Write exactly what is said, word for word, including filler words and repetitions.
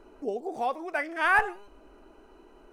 ผัวกูขอกูแต่งงาน